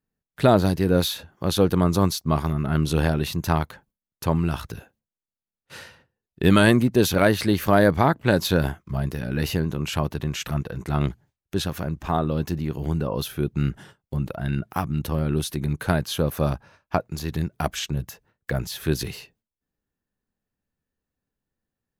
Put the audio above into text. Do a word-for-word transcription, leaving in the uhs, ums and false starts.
»Klar seid ihr das. Was sollte man sonst machen an einem so herrlichen Tag?« Tom lachte. »Immerhin gibt es reichlich freie Parkplätze«, meinte er lächelnd und schaute den Strand entlang, bis auf ein paar Leute, die ihre Hunde ausführten, und einen abenteuerlustigen Kitesurfer hatten sie den Abschnitt ganz für sich.